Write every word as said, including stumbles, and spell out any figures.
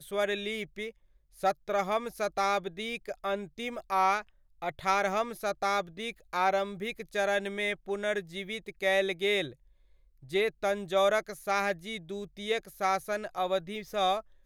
स्वरलिपि सत्रहम शताब्दीक अन्तिम आ अठारहम शताब्दीक आरम्भिक चरणमे पुनर्जीवित कयल गेल, जे तन्जौरक शाहजी द्वितीयक शासन अवधिसँ